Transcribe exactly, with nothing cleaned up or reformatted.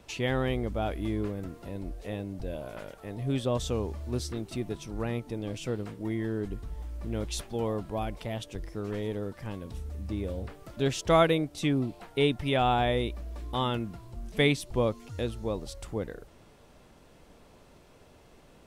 sharing about you and and and uh, and who's also listening to you that's ranked in their sort of weird, you know, explorer, broadcaster, curator kind of deal. They're starting to A P I on Facebook as well as Twitter.